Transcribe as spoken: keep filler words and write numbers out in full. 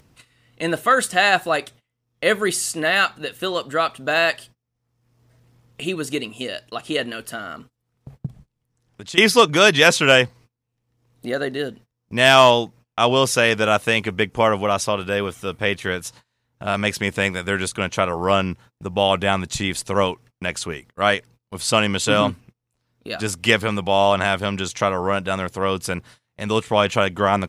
In the first half, like, every snap that Phillip dropped back, he was getting hit. Like, he had no time. The Chiefs looked good yesterday. Yeah, they did. Now, I will say that I think a big part of what I saw today with the Patriots uh, makes me think that they're just going to try to run the ball down the Chiefs' throat next week, right? With Sonny Michel. Mm-hmm. Yeah. Just give him the ball and have him just try to run it down their throats, and, and they'll probably try to grind the